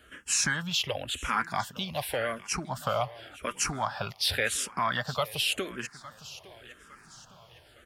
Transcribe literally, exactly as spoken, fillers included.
servicelovens paragraf enogfyrre, toogfyrre og tooghalvtreds. Og jeg kan godt forstå, hvis